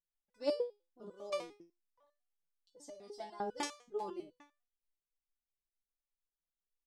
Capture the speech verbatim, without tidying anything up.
will roll. The side will turn out the rolling.